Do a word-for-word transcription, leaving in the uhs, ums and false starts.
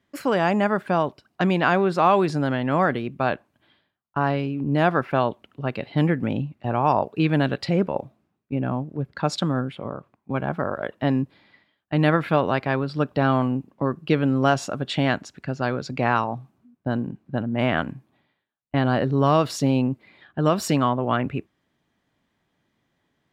Truthfully, I never felt, I mean, I was always in the minority, but I never felt like it hindered me at all, even at a table, you know, with customers or whatever. And I never felt like I was looked down or given less of a chance because I was a gal than than a man. And I love seeing, I love seeing all the wine people.